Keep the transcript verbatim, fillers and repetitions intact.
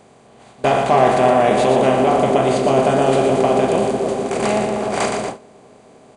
That part, alright, so we're going to lock up on this part and all the other part at all?